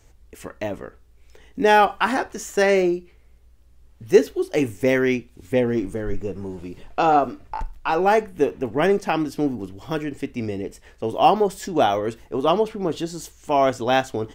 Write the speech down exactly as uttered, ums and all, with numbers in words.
forever. Now, I have to say, this was a very, very, very good movie. Um, I, I like the, the running time of this movie was one hundred fifty minutes. So it was almost two hours. It was almost pretty much just as far as the last one.